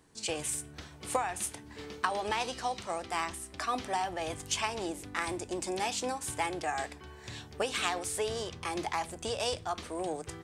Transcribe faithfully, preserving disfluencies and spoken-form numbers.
First, our medical products comply with Chinese and international standards. We have C E and F D A approved